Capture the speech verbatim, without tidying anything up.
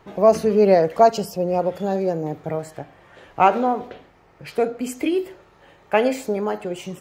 Вас уверяю, качество необыкновенное просто. Одно, что пестрит, конечно, снимать очень